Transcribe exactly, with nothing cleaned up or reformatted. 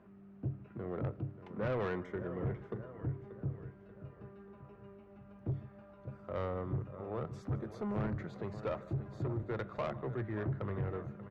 No, we're not. Now we're in trigger mode. um, let's look at some more interesting stuff. So we've got a clock over here coming out of